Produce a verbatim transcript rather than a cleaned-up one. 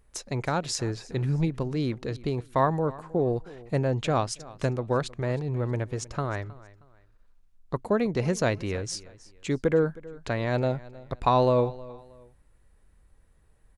and goddesses in whom he believed as being far more cruel and unjust than the worst men and women of his time. According to his ideas, Jupiter, Diana, Apollo,